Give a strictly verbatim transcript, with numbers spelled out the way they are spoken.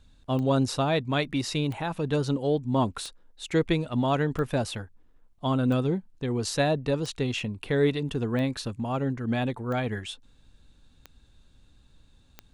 On one side might be seen half a dozen old monks stripping a modern professor. On another, there was sad devastation carried into the ranks of modern dramatic writers.